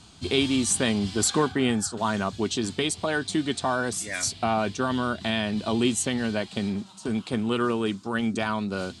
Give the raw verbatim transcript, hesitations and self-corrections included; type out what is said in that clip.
eighties thing, the Scorpions lineup, which is bass player, two guitarists, yeah. uh, drummer, and a lead singer that can can literally bring down the